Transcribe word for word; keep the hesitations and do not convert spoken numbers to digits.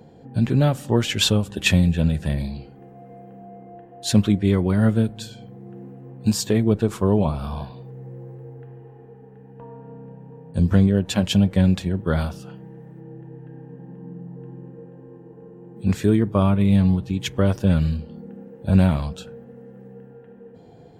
and do not force yourself to change anything. Simply be aware of it and stay with it for a while. And bring your attention again to your breath. And feel your body, and with each breath in and out,